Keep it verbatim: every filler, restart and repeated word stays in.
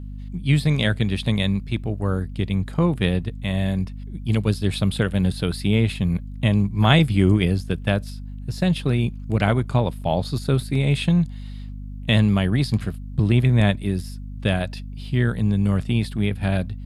using air conditioning and people were getting COVID, and, you know, was there some sort of an association? And my view is that that's essentially what I would call a false association. And my reason for believing that is that here in the Northeast, we have had